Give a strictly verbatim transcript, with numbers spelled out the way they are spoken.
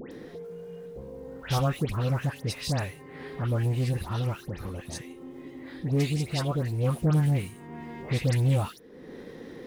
সবাইকে ভালোবাসার চেষ্টায় আমরা নিজেদের ভালোবাসতে ভুলে যাই। যে জিনিস আমাদের নিয়ন্ত্রণে নেই সেটা নিয়ে